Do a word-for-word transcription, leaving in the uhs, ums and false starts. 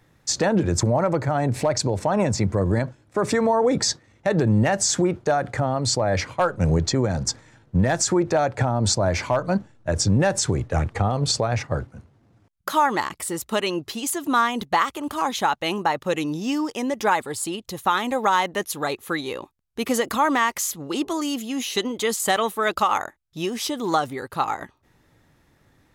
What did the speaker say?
Extended its one-of-a-kind flexible financing program for a few more weeks. Head to netsuite.com slash Hartman with two N's. netsuite.com slash Hartman. That's netsuite.com slash Hartman. CarMax is putting peace of mind back in car shopping by putting you in the driver's seat to find a ride that's right for you. Because at CarMax, we believe you shouldn't just settle for a car. You should love your car.